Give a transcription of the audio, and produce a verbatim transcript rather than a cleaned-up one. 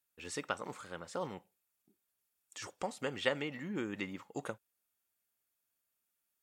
Je sais que par exemple mon frère et ma soeur n'ont, je pense même jamais lu euh, des livres, aucun.